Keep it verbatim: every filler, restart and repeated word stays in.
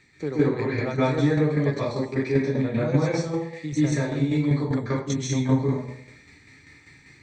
Pero, por ejemplo, ayer lo que me pasó fue que terminé el almuerzo y salí y me comí un cappuccino con